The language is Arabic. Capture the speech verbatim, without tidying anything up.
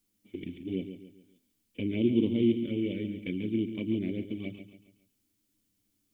في الأسبوع. كان قلبه رهيف أوي يا عيني، كان لازم يطمن عليها كل لحظة.